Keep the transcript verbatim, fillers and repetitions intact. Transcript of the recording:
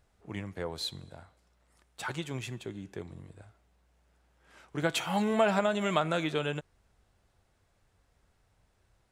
우리는 배웠습니다. 자기중심적이기 때문입니다. 우리가 정말 하나님을 만나기 전에는